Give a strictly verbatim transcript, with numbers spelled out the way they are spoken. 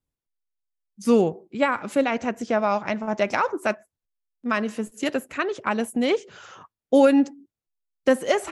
So, ja, vielleicht hat sich aber auch einfach der Glaubenssatz manifestiert, das kann ich alles nicht. Und das ist